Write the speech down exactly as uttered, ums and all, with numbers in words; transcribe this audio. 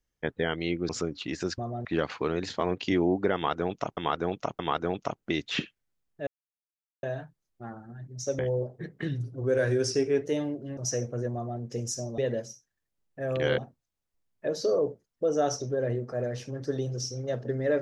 Eu tenho amigos santistas que já foram, eles falam que o gramado é um tapete, é um tapete, é um tapete. É. Ah, não sabia. O, o Beira-Rio, eu sei que tem um, um consegue fazer uma manutenção lá. Dessa. É, É, eu, eu sou fãzaço do Beira-Rio, cara. Eu acho muito lindo, assim. É a primeira